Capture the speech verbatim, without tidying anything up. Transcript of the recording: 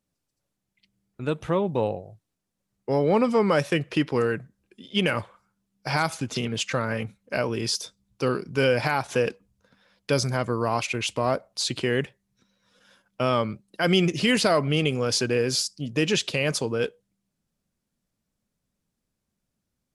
The Pro Bowl. Well, one of them, I think people are, you know, half the team is trying, at least. The the half that doesn't have a roster spot secured. Um, I mean, here's how meaningless it is. They just canceled it.